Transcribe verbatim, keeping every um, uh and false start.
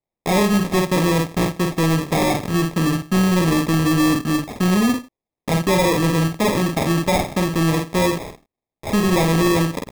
all these different little practices that you can see in your daily routine. I feel that it was important that we get something like this to the audience